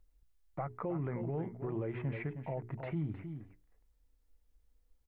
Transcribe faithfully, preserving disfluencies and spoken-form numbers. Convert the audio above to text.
Buccolingual relationship of the teeth.